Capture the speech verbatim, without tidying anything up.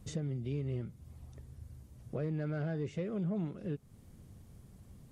من دينهم، وإنما هذا شيء هم